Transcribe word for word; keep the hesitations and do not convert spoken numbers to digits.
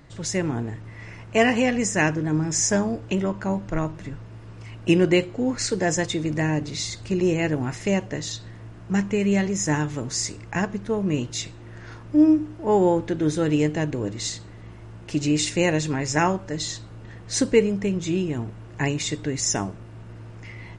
por semana. Era realizado na mansão em local próprio, e no decurso das atividades que lhe eram afetas, materializavam-se habitualmente um ou outro dos orientadores, que de esferas mais altas superintendiam a instituição.